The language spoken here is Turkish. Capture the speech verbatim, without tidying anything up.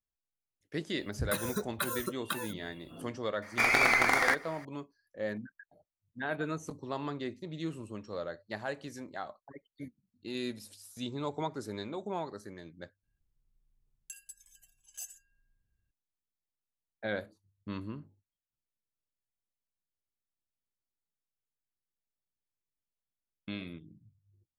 Peki, mesela bunu kontrol edebiliyor olsaydın, yani, sonuç olarak zihin okumak zorunda evet ama bunu, eee, nerede nasıl kullanman gerektiğini biliyorsun sonuç olarak. Ya, herkesin ya, herkesin, eee, zihnini okumak da senin elinde, okumamak da senin elinde. Evet. Hı hı. Hımm.